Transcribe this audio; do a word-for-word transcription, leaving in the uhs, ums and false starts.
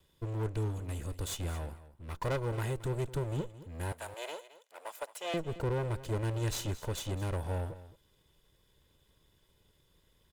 Mũndũ na ihoto ciao makoragwo mahetwo gĩtũmi na thamiri na mabatie gũkorwo makĩonania ciĩko ciĩna roho.